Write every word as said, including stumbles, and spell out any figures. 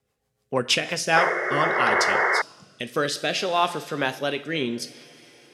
or check us out on iTunes. And for a special offer from Athletic Greens,